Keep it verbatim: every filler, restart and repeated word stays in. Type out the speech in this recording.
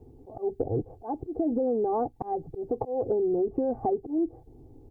sloping. That's because they're not as difficult in nature hiking.